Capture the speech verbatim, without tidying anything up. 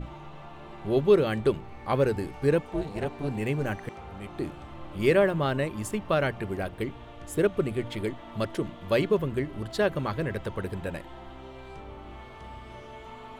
ஒவ்வொரு ஆண்டும் அவரது பிறப்பு, இறப்பு நினைவு நாட்களை முன்னிட்டு ஏராளமான இசைப் பாராட்டு விழாக்கள், சிறப்பு நிகழ்ச்சிகள் மற்றும் வைபவங்கள் உற்சாகமாக நடத்தப்படுகின்றன.